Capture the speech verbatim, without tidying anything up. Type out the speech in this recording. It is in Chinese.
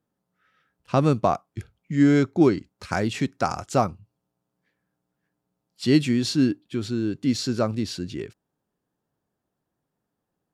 他们把约柜抬去打仗，结局是就是第四章第十节，